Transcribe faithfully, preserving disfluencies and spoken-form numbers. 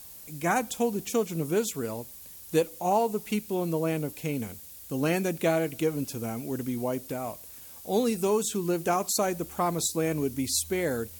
God told the children of Israel that all the people in the land of Canaan, the land that God had given to them, were to be wiped out. Only those who lived outside the promised land would be spared,